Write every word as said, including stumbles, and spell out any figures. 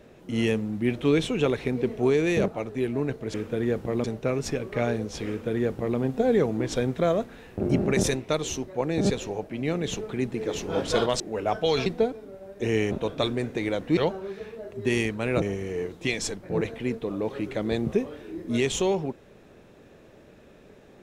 Y en virtud de eso ya la gente puede, a partir del lunes, presentarse acá en Secretaría Parlamentaria o mesa de entrada y presentar sus ponencias, sus opiniones, sus críticas, sus observaciones o el apoyo eh, totalmente gratuito, de manera que eh, tiene que ser por escrito, lógicamente, y eso